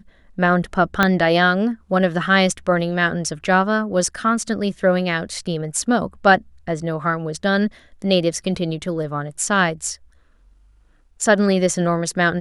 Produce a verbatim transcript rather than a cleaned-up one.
Mount Papandayang, one of the highest burning mountains of Java, was constantly throwing out steam and smoke, but as no harm was done, the natives continued to live on its sides. Suddenly, this enormous mountain